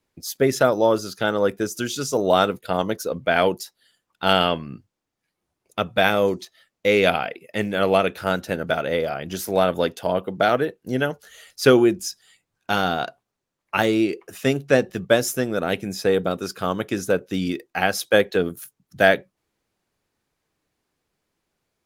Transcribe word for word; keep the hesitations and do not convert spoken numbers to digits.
Space Outlaws is kind of like this. There's just a lot of comics about um, about A I and a lot of content about A I and just a lot of like talk about it, you know? So it's, uh, I think that the best thing that I can say about this comic is that the aspect of that